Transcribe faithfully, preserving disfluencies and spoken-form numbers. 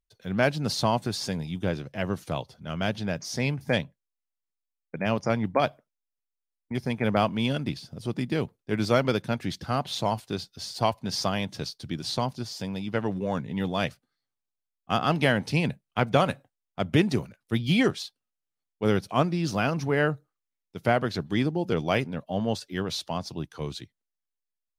And imagine the softest thing that you guys have ever felt. Now imagine that same thing, but now it's on your butt. You're thinking about MeUndies. That's what they do. They're designed by the country's top softest softness scientists to be the softest thing that you've ever worn in your life. I- I'm guaranteeing it. I've done it. I've been doing it for years. Whether it's undies, loungewear, the fabrics are breathable, they're light, and they're almost irresponsibly cozy.